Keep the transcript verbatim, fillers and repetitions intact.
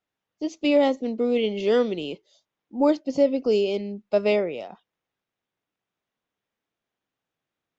This beer has been brewed in Germany, more specifically in Bavaria.